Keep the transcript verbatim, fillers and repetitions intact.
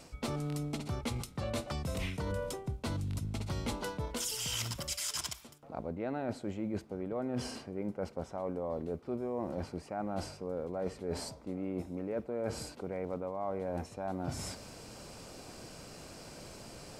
Labą dieną, esu Žygis Paviljonis, rinktas pasaulio lietuvių, esu senas Laisvės T V mylėtojas, kuriai vadovauja senas